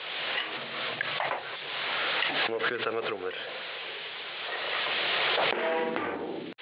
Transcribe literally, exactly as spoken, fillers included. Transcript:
Nå skal vi se med trommer.